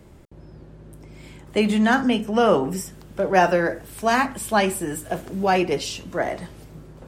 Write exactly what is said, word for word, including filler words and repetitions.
They do not make loaves, but rather flat slices of whitish bread.